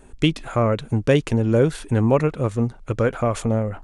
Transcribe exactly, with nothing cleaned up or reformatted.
beat it hard and bake in a loaf in a moderate oven about half an hour.